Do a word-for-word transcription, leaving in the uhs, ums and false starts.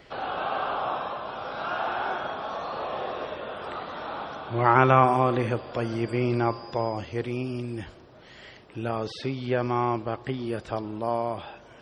وعلى آله الطيبين الطاهرين لا سيما بقية الله